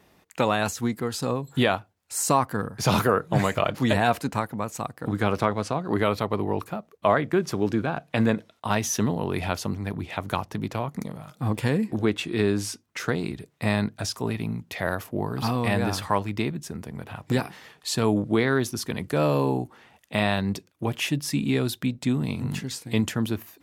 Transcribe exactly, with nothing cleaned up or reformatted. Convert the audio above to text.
the last week or so. Yeah. Soccer. Soccer. Oh, my God. we have to talk about soccer. We got to talk about soccer. We got to talk about the World Cup. All right, good. So we'll do that. And then I similarly have something that we have got to be talking about. Okay. Which is trade and escalating tariff wars oh, and yeah. this Harley-Davidson thing that happened. Yeah. So where is this going to go? And what should C E Os be doing in terms of